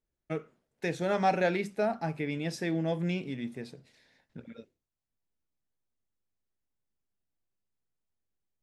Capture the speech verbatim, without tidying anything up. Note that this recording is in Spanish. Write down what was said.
Pero te suena más realista a que viniese un ovni y lo hiciese. La verdad.